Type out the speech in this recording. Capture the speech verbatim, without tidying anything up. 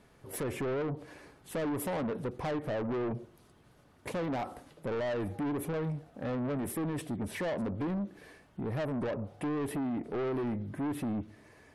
fish oil. So you'll find that the paper will clean up the lathe beautifully, and when you're finished you can throw it in the bin. You haven't got dirty, oily, gritty